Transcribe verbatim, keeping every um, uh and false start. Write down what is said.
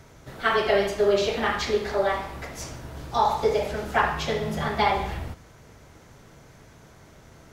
Have it go into the wish, you can actually collect off the different fractions and then